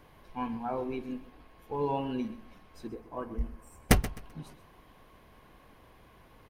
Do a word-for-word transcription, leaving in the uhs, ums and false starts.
on while waving forlornly to the audience.